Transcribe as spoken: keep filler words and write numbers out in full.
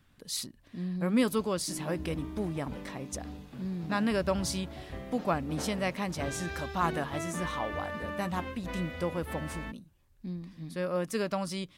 的事，嗯、而没有做过的事才会给你不一样的开展。嗯、那那个东西，不管你现在看起来是可怕的还是是好玩的，但它必定都会丰富你。嗯嗯、所以呃，这个东西